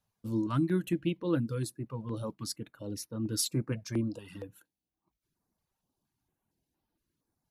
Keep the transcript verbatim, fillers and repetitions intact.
longer to people, and those people will help us get Khalistan, the stupid dream they have.